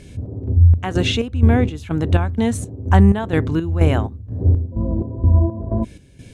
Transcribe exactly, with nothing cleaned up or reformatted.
As a shape emerges from the darkness, another blue whale.